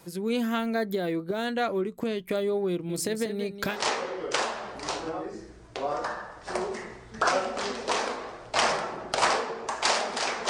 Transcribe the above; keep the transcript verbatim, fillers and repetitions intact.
Wihanga rya Uganda uri kwecwa Yoweri Museveni ka